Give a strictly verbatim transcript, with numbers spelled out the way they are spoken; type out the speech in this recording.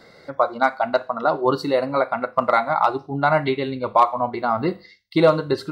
பார்த்தீங்கன்னா கண்டக்ட் பண்ணல. ஒரு சில இடங்களில் கண்டக்ட் பண்ணுறாங்க. அதுக்கு உண்டான டீட்டெயில் நீங்கள் பார்க்கணும் அப்படின்னா வந்து கீழே வந்து டிஸ்கிரிப்